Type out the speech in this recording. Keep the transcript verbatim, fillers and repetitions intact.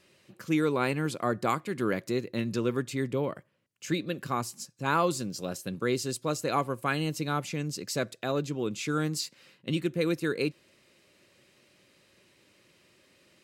Clear aligners are doctor-directed and delivered to your door. Treatment costs thousands less than braces, plus they offer financing options, accept eligible insurance, and you could pay with your H-